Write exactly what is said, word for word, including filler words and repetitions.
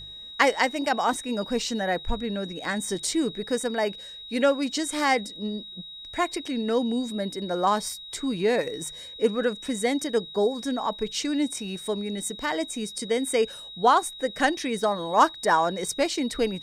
I, I think I'm asking a question that I probably know the answer to, because I'm like, you know, we just had n- practically no movement in the last two years. It would have presented a golden opportunity for municipalities to then say, whilst the country is on lockdown, especially in twenty